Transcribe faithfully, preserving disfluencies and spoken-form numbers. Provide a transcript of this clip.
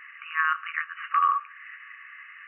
uh, later this fall.